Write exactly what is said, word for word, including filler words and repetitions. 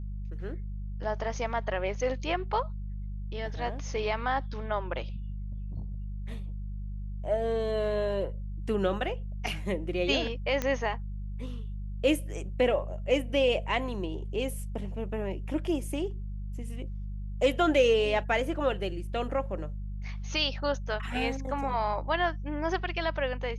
Ujú. La otra se llama A través del tiempo y otra Ajá. se llama Tu nombre. Eh, ¿tu nombre? Diría yo. Sí, es esa. Es, eh, pero es de anime. Es, espérame, espérame, espérame, creo que sí. Sí, sí, sí. Es donde Sí. aparece como el del listón rojo, ¿no? Sí, justo. Ah, Es ya. como, bueno, no sé por qué la pregunta